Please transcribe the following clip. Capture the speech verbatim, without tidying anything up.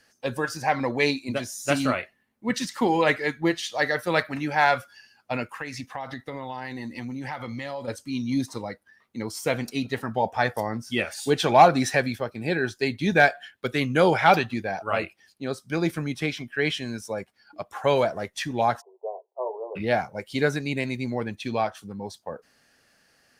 versus having to wait and that, just see. That's right. Which is cool. Like, which, like, I feel like when you have an, a crazy project on the line and, and when you have a male that's being used to like, you know, seven, eight different ball pythons. Yes. Which a lot of these heavy fucking hitters, they do that, but they know how to do that. Right. Like, you know, Billy from Mutation Creation is like a pro at like two locks. Oh, really? Yeah. Like he doesn't need anything more than two locks for the most part.